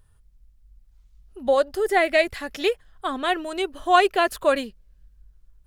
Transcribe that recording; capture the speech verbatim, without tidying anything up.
বদ্ধ জায়গায় থাকলে আমার মনে ভয় কাজ করে।